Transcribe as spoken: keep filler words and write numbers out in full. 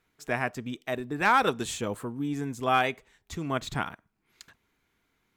that had to be edited out of the show for reasons like too much time.